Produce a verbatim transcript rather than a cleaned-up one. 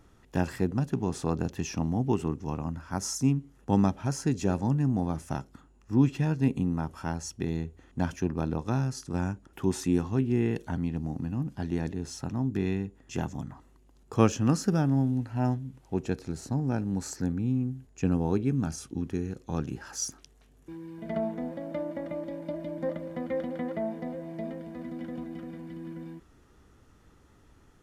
در خدمت با سعادت شما بزرگواران هستیم با مبحث جوان موفق. رویکرد این مبحث به نهج البلاغه است و توصیه های امیرالمؤمنین علی علیه السلام به جوانان. کارشناس برنامه‌مون هم حجت الاسلام و المسلمین جناب آقای مسعود عالی هستند.